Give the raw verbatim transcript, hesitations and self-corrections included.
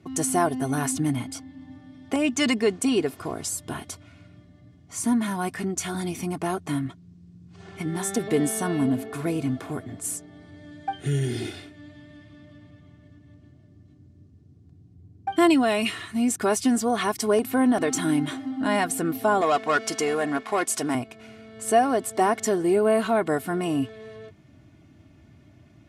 us out at the last minute. They did a good deed, of course, but somehow I couldn't tell anything about them. It must have been someone of great importance. Anyway, these questions will have to wait for another time. I have some follow-up work to do and reports to make. So it's back to Liyue Harbor for me.